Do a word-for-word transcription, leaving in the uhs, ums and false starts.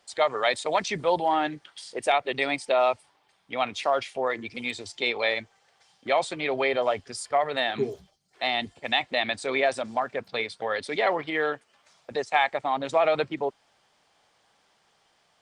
discover, right? So once you build one, it's out there doing stuff. You want to charge for it, and you can use this gateway. You also need a way to like discover them cool. and connect them. And so he has a marketplace for it. So yeah, we're here at this hackathon. There's a lot of other people